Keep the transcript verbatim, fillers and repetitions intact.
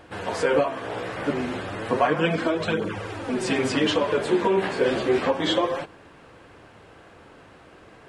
auch selber ähm, vorbeibringen könnte. Ein C N C-Shop der Zukunft, ist ja nicht wie ein Copyshop.